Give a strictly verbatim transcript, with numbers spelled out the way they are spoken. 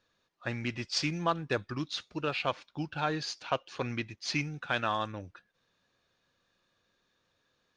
Ein Medizinmann, der Blutsbruderschaft gutheißt, hat von Medizin keine Ahnung.